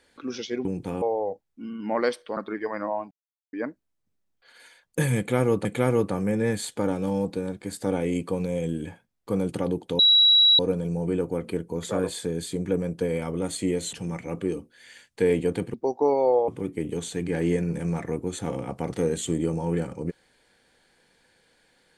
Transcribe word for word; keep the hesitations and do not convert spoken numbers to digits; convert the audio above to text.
incluso ser un poco molesto en otro idioma y no bien. Eh, claro, te- claro, también es para no tener que estar ahí con el, con el traductor en el móvil o cualquier cosa, Claro. es eh, simplemente hablas y es mucho más rápido. Te, yo te Un pregunto poco, porque yo sé que ahí en, en Marruecos, a- aparte de su idioma, obvia-